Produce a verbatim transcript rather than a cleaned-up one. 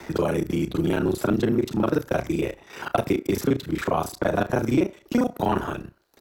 ਦੁਆਲੇ ਦੀ ਦੁਨੀਆ ਨੂੰ ਸਮਝਣ ਵਿੱਚ ਮਦਦ ਕਰਦੀ ਹੈ ਅਤੇ ਇਸ ਵਿੱਚ ਵਿਸ਼ਵਾਸ ਪੈਦਾ ਕਰਦੀ ਹੈ ਕਿ ਉਹ ਕੌਣ ਹਨ।